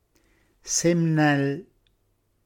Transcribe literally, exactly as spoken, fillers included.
Semnel